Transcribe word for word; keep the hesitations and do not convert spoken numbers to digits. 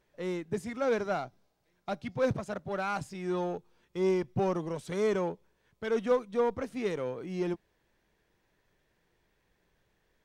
eh, decir la verdad. Aquí puedes pasar por ácido, eh, por grosero, pero yo, yo prefiero, y el